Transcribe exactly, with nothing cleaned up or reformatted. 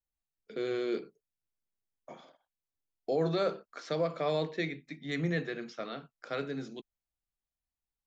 Ee, Orada sabah kahvaltıya gittik. Yemin ederim sana Karadeniz